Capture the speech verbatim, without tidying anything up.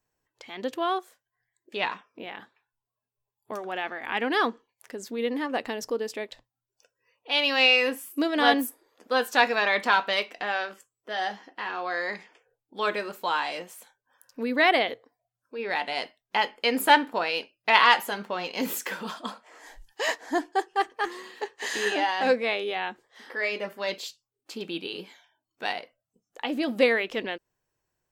ten to twelve? Yeah. Yeah. Or whatever. I don't know, because we didn't have that kind of school district. Anyways. Moving on. Let's, let's talk about our topic of the hour, Lord of the Flies. We read it. We read it. At in some point, at some point in school. Yeah. Okay, yeah. Grade of which T B D. But I feel very convinced.